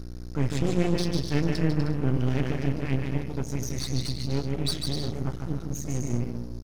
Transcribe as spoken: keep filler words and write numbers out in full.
Bei vielen Studenten bemerke den Eindruck, dass sie sich nicht wirklich für ihr Fach interessieren.